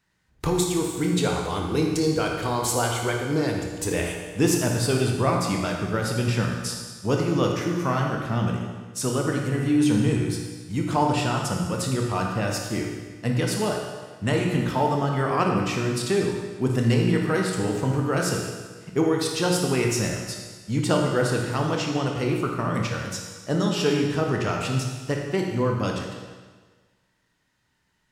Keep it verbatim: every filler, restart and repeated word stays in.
Post your free job on linkedin.com slash recommend today. This episode is brought to you by Progressive Insurance. Whether you love true crime or comedy, celebrity interviews or news, you call the shots on what's in your podcast queue. And guess what? Now you can call them on your auto insurance too with the Name Your Price tool from Progressive. It works just the way it sounds. You tell Progressive how much you want to pay for car insurance, and they'll show you coverage options that fit your budget.